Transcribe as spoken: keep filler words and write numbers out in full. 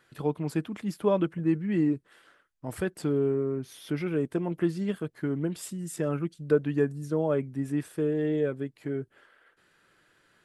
de recommencer toute l'histoire depuis le début. Et en fait, euh, ce jeu, j'avais tellement de plaisir que même si c'est un jeu qui date d'il y a dix ans, avec des effets, avec, euh,